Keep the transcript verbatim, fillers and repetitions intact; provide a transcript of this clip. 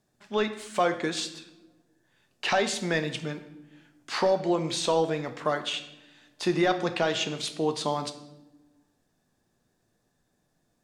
focused, case management, problem-solving approach to the application of sports science